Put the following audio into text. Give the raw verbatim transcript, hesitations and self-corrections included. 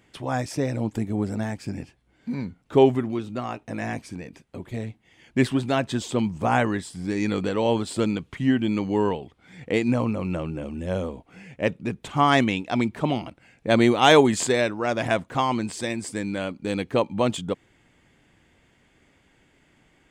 That's why I say I don't think it was an accident. Hmm. COVID was not an accident, okay? This was not just some virus, you know, that all of a sudden appeared in the world. No, no, no, no, no. At the timing, I mean, come on. I mean, I always say I'd rather have common sense than uh, than a couple, bunch of.